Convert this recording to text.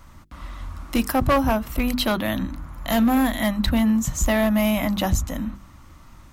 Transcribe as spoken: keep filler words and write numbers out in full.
The couple have three children, Emma and twins Sarah May and Justin.